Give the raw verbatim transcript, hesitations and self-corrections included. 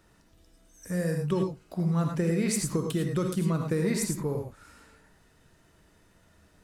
ε, ντοκουματερίστικο και ντοκιματερίστικο